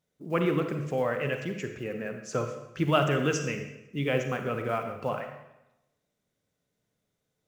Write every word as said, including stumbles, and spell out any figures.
What are you looking for in a future P M M? So if people out there listening, you guys might be able to go out and apply.